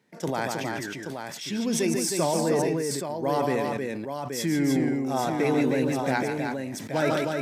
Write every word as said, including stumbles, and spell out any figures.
To last, to last year, to last year. She was a solid, solid Robin, Robin to uh, Bailey Lang's back. Like, like